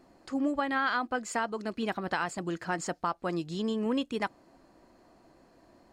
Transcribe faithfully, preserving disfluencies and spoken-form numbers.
Tumuwa na ang pagsabog ng pinakamataas na bulkan sa Papua New Guinea, ngunit tinak